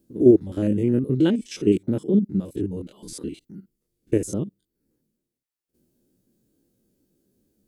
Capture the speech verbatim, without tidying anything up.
oben reinhängen und leicht schräg nach unten auf den Mund ausrichten. Besser?